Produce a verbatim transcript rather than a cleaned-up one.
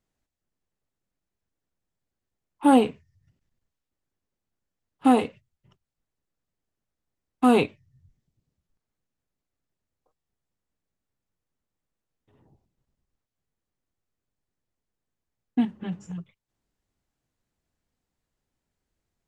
はい。はい。はい。うんうんうん。